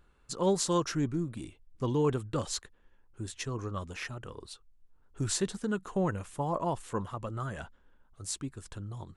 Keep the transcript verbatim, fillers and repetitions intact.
There's also Tribugi, the Lord of Dusk, whose children are the shadows, who sitteth in a corner far off from Habaniah, and speaketh to none.